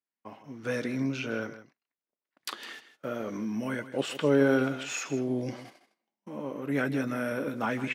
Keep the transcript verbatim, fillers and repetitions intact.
verím, že moje postoje sú riadené najvyšším